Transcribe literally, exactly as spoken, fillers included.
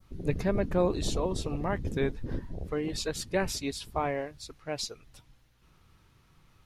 The chemical is also marketed for use as gaseous fire suppressant.